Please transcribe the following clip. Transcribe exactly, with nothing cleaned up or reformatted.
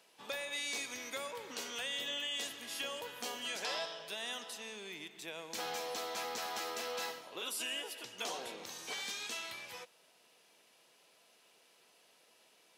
Baby, you've been growing lately, it's been showing from your head down to your toe. Little sister, don't you